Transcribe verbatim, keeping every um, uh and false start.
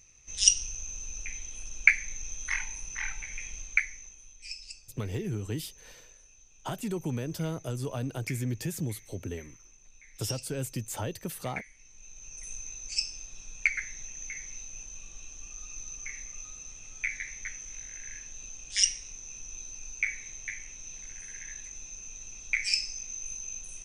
Ist mal hellhörig. Hat die Documenta also ein Antisemitismusproblem? Das hat zuerst die Zeit gefragt.